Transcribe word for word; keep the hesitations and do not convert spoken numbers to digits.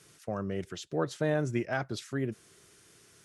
platform made for sports fans. The app is free to